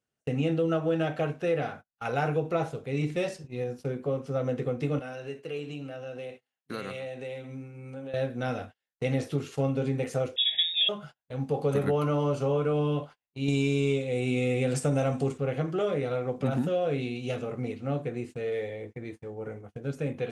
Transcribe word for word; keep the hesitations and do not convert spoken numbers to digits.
teniendo una buena cartera a largo plazo, ¿qué dices? Y estoy totalmente contigo, nada de trading, nada de, claro. de, de, de nada. Tienes tus fondos indexados, un poco de Correcto. bonos, oro y, y el Standard and Poor's, por ejemplo, y a largo plazo uh-huh. y, y a dormir, ¿no? Que dice, que dice Warren Buffett. Entonces está interesante.